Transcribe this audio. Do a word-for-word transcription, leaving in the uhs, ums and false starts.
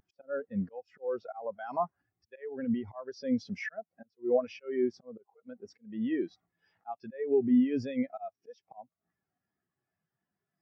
Center in Gulf Shores, Alabama. Today we're going to be harvesting some shrimp, and so we want to show you some of the equipment that's going to be used. Now today we'll be using a fish pump.